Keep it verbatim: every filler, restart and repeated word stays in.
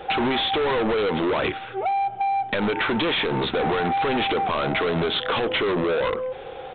to restore a way of life and the traditions that were infringed upon during this culture war.